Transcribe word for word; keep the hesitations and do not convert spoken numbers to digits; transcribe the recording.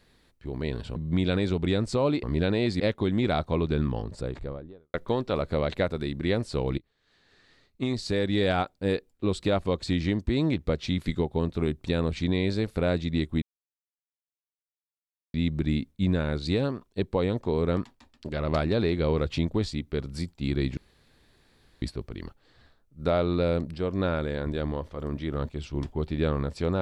più o meno, insomma. Milanese o Brianzoli, milanesi, ecco il miracolo del Monza. Il Cavaliere racconta la cavalcata dei Brianzoli in Serie A. Eh, lo schiaffo a Xi Jinping, il Pacifico contro il piano cinese, fragili equilibri in Asia, e poi ancora Garavaglia Lega, ora cinque sì per zittire i giudici. Visto prima. Dal Giornale andiamo a fare un giro anche sul Quotidiano Nazionale.